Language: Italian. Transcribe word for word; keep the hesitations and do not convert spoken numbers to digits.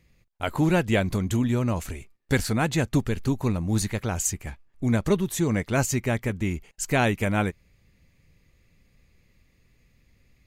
A cura di Anton Giulio Onofri. Personaggi a tu per tu con la musica classica. Una produzione Classica acca di, Sky canale